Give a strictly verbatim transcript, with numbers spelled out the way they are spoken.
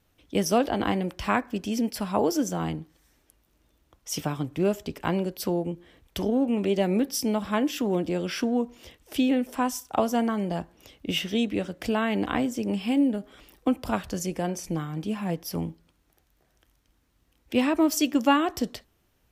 Ihr sollt an einem Tag wie diesem zu Hause sein. Sie waren dürftig angezogen, trugen weder Mützen noch Handschuhe und ihre Schuhe fielen fast auseinander. Ich rieb ihre kleinen, eisigen Hände und brachte sie ganz nah an die Heizung. »Wir haben auf Sie gewartet«,